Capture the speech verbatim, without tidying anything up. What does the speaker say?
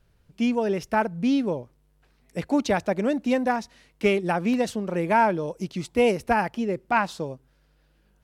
El estar vivo. Escucha, hasta que no entiendas que la vida es un regalo y que usted está aquí de paso,